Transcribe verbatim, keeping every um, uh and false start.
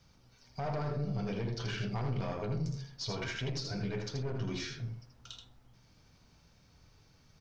Arbeiten an elektrischen Anlagen sollte stets ein Elektriker durchführen.